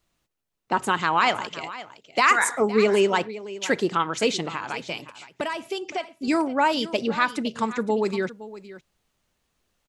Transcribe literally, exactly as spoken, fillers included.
That's not how I like it. That's a really like tricky conversation to have, I think. But I think that you're right that you have to be comfortable with your